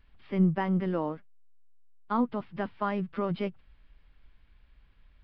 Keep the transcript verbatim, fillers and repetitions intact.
in Bangalore. Out of the five projects